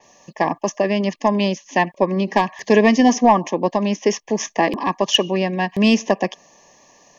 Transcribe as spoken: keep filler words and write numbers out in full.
Postawienie w to miejsce pomnika, który będzie nas łączył, bo to miejsce jest puste, a potrzebujemy miejsca takiego